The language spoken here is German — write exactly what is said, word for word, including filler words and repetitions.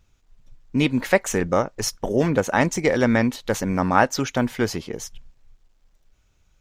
Neben Quecksilber ist Brom das einzige Element, das im Normalzustand flüssig ist.